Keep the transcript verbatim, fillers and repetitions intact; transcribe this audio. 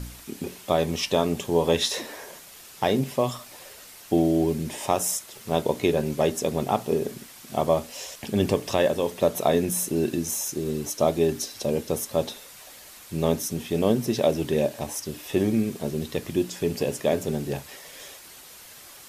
beim Sternentor recht einfach und fast, na okay, dann weicht es irgendwann ab, äh, aber in den Top drei, also auf Platz eins äh, ist äh, Stargate Director's Cut neunzehnhundertvierundneunzig, also der erste Film, also nicht der Pilotfilm zur S G eins, sondern der